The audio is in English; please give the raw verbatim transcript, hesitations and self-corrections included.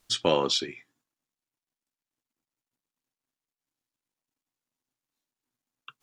policy